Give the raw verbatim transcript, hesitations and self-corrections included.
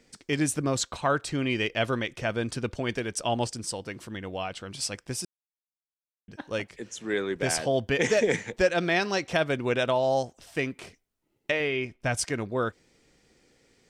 It is the most cartoony they ever make Kevin, to the point that it's almost insulting for me to watch, where I'm just like, this is like, it's really bad. This whole bit that, that a man like Kevin would at all think, A, that's going to work.